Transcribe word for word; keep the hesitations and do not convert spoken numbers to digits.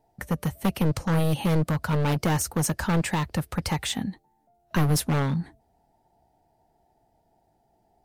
that the thick employee handbook on my desk was a contract of protection. I was wrong.